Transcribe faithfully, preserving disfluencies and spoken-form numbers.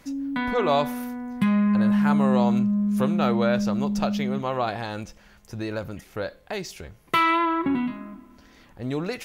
pull off, and then hammer on from nowhere, so I'm not touching it with my right hand, to the eleventh fret A string. And you'll literally